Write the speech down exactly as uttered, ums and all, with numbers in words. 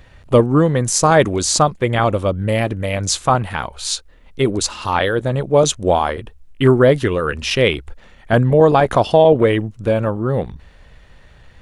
The room inside was something out of a madman's funhouse. It was higher than it was wide, irregular in shape, and more like a hallway than a room.